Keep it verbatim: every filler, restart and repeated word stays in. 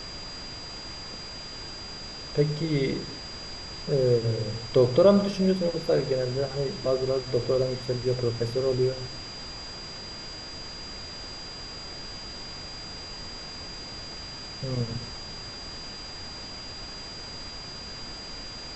Peki e, doktora mı düşünüyorsun yoksa genelde hani bazıları doktoradan yükseliyor, profesör oluyor. Hmm.